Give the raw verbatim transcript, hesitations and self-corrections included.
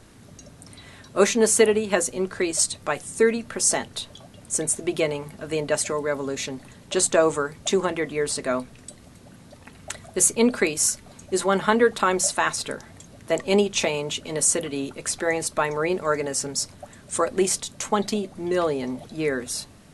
Ocean acidity has increased by thirty percent since the beginning of the Industrial Revolution, just over two hundred years ago. This increase is one hundred times faster than any change in acidity experienced by marine organisms for at least twenty million years.